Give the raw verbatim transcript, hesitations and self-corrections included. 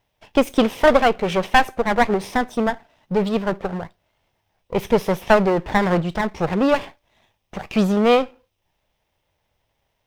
Qu'est-ce qu'il faudrait que je fasse pour avoir le sentiment de vivre pour moi? Est-ce que ce serait de prendre du temps pour lire, pour cuisiner,